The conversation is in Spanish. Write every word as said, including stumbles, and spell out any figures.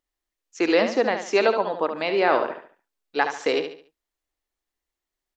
Silencio en el cielo como por media hora. La C.